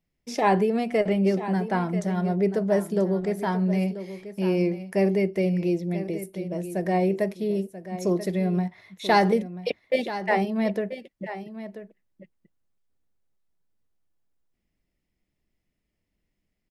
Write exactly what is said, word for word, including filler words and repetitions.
शादी में करेंगे उतना तामझाम, अभी तो बस लोगों के सामने ये कर देते हैं एंगेजमेंट इसकी, बस सगाई तक ही सोच रही हूँ मैं। शादी टाइम है तो